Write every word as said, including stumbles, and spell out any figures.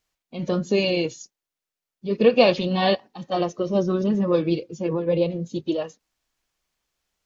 Entonces, yo creo que al final hasta las cosas dulces se volvi- se volverían insípidas.